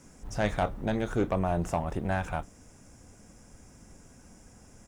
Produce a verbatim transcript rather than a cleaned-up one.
ใช่ครับนั่นก็คือประมาณสองอาทิตย์หน้าครับ